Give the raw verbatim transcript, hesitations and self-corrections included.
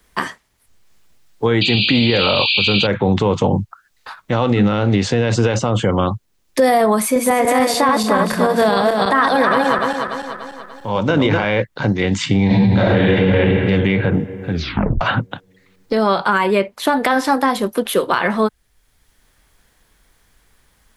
我已经毕业了，我正在工作中。然后你呢？你现在是在上学吗？对，我现在在上本科的大二。哦，那你还很年轻，还年龄很很小吧？就啊，也算刚上大学不久吧。然后